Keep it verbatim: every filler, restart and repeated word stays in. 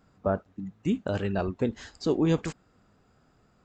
but with the renal vein. So we have to